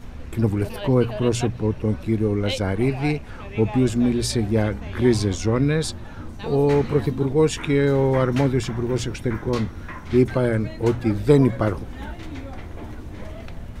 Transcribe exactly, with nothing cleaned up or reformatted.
κοινοβουλευτικό εκπρόσωπο τον κύριο Λαζαρίδη, ο οποίος μίλησε για γκρίζες ζώνες. Ο Πρωθυπουργός και ο αρμόδιος Υπουργός Εξωτερικών είπαν ότι δεν υπάρχουν